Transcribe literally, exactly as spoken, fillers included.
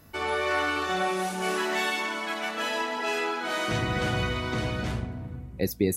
エスビーエス